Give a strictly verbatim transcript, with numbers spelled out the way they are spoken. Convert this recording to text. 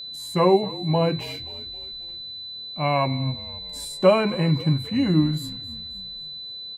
so much um, stun and confuse